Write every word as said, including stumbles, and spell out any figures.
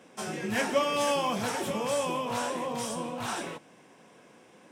نگاه تو